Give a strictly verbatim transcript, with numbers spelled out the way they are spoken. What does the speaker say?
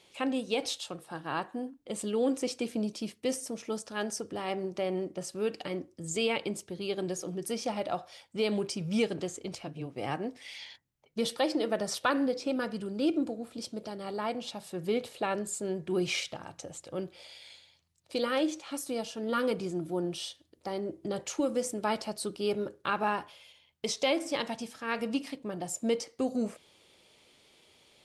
Ich kann dir jetzt schon verraten, es lohnt sich definitiv bis zum Schluss dran zu bleiben, denn das wird ein sehr inspirierendes und mit Sicherheit auch sehr motivierendes Interview werden. Wir sprechen über das spannende Thema, wie du nebenberuflich mit deiner Leidenschaft für Wildpflanzen durchstartest. Und vielleicht hast du ja schon lange diesen Wunsch, dein Naturwissen weiterzugeben, aber es stellt sich einfach die Frage, wie kriegt man das mit Beruf?